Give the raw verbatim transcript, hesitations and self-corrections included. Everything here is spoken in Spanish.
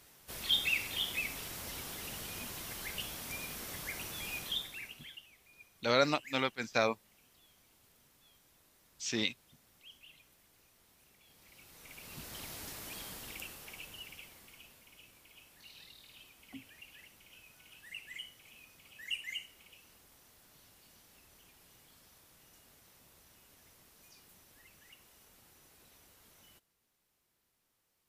La verdad no, no lo he pensado. Sí.